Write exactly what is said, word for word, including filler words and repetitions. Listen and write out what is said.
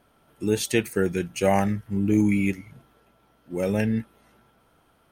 Listed for the John Llewellyn